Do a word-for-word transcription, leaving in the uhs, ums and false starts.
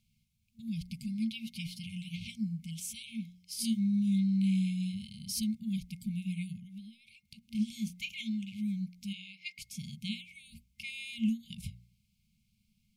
återkommer utgifter eller händelser som, man, som återkommer varje år. Vi har hängt upp det lite grann runt högtider och lov.